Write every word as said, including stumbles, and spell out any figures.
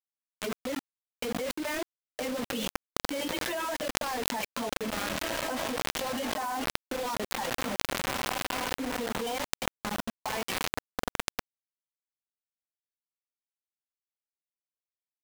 In this man, it will be physical and water type Pokemon, a shoulder dog, water type Pokemon. To prevent